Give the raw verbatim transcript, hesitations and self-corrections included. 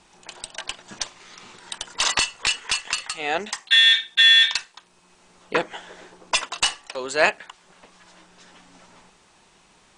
And, yep, what was that?